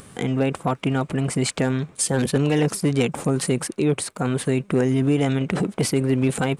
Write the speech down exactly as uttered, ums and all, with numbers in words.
Android fourteen operating system, Samsung Galaxy Z Fold six. It comes with twelve G B RAM and two fifty-six G B five